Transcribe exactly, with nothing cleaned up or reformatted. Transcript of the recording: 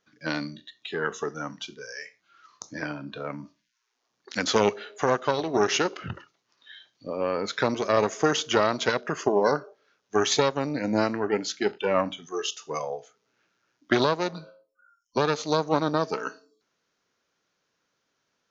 and care for them today. And um, and so for our call to worship, uh, this comes out of First John chapter four, verse seven, and then we're going to skip down to verse twelve. Beloved, let us love one another.